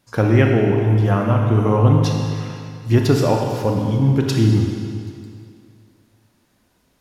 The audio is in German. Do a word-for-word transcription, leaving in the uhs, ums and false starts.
Calero-Indianer gehörend, wird es auch von ihnen betrieben.